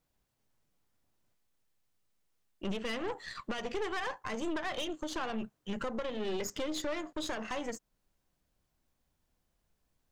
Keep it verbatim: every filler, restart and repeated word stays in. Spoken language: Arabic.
دي فاهمه. وبعد كده بقى عايزين بقى ايه نخش على نكبر السكيل شويه، نخش على الحيز